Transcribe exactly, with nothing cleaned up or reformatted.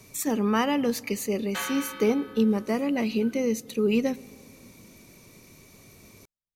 desarmar a los que se resisten y matar a la gente destruida físicamente.